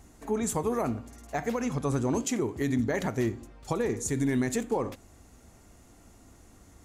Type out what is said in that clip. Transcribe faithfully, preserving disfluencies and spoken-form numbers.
কোহলি সতেরো রান একেবারেই হতাশাজনক ছিল এদিন ব্যাট হাতে। ফলে সেদিনের ম্যাচের পর